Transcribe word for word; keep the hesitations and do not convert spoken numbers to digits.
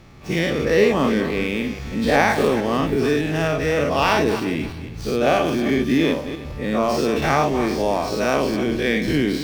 Tampa Bay won their game, and Jacksonville won because they didn't have their bye this week. So that was a good deal. And also the Cowboys lost, so that was a good thing too.